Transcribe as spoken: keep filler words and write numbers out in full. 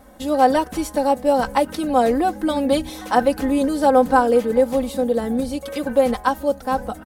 Bonjour à l'artiste rappeur Hakim Le Plan B. Avec lui, nous allons parler de l'évolution de la musique urbaine Afro-Trap